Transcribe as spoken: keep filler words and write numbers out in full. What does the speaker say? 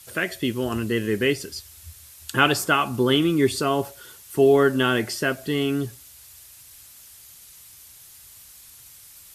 affects people on a day-to-day basis. How to stop blaming yourself for not accepting